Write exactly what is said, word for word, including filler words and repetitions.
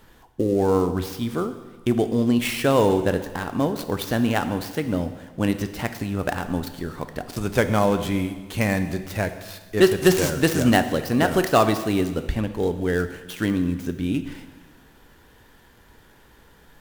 or receiver, it will only show that it's Atmos or send the Atmos signal when it detects that you have Atmos gear hooked up. So the technology can detect if this, it's this there. Is, this yeah. is Netflix. And Netflix yeah. obviously is the pinnacle of where streaming needs to be.